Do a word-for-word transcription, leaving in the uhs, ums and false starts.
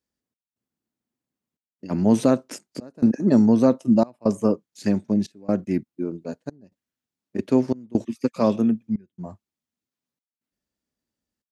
Ya, Mozart zaten dedim ya, Mozart'ın daha fazla senfonisi var diye biliyorum zaten de. Beethoven'ın dokuzda kaldığını bilmiyordum ha.